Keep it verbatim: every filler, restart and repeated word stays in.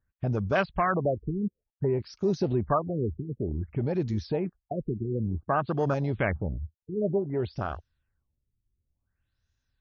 And the best part about Team, they exclusively partner with factories committed to safe, ethical, and responsible manufacturing. Innovate your style.